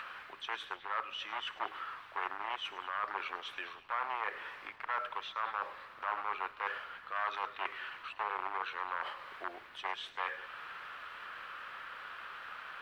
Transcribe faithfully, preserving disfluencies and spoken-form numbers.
u ceste u gradu Sisku koje nisu u nadležnosti županije i kratko samo da li možete kazati što je uloženo u ceste